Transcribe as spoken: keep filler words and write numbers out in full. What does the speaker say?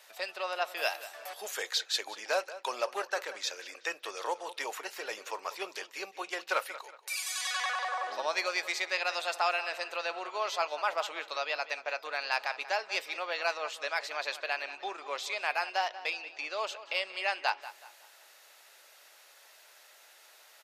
Centro de la ciudad. Jufex Seguridad, con la puerta que avisa del intento de robo, te ofrece la información del tiempo y el tráfico. Como digo, diecisiete grados hasta ahora en el centro de Burgos, algo más va a subir todavía la temperatura en la capital, diecinueve grados de máxima se esperan en Burgos y en Aranda, veintidós en Miranda.